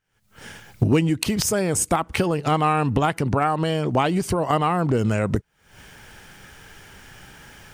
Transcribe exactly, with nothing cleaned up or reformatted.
When you keep saying stop killing unarmed black and brown men, why you throw unarmed in there?